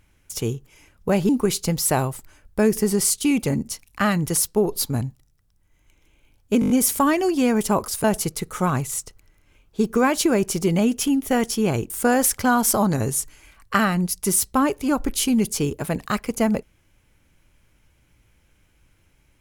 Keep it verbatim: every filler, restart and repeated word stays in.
where he distinguished himself both as a student and a sportsman. In his final year at Oxford to Christ, he graduated in eighteen thirty-eight first-class honours, and despite the opportunity of an academic